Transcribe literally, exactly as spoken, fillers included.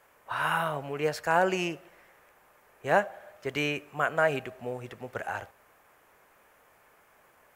Wow, mulia sekali. Ya, jadi makna hidupmu, hidupmu berarti.